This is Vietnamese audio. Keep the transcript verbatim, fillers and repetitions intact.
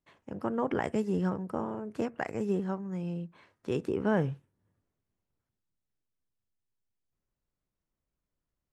Em có nốt lại cái gì không, có chép lại cái gì không thì chỉ chị với.